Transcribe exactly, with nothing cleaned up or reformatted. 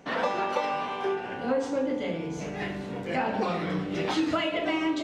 Those were the days. God, she played the banjo.